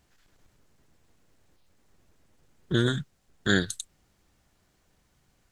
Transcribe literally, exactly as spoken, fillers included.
Hum, hum.